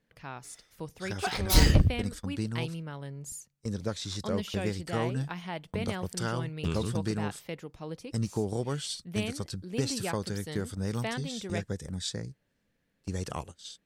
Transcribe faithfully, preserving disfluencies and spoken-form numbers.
Cast for three F M with Amy Mullins. In de redactie zit ook Werry Kronen. I had Ben Eltham join me to talk about federal politics. En Nicole Robbers, denk dat dat de beste fotoredacteur van Nederland is. Die werkt bij het N R C. Die weet alles.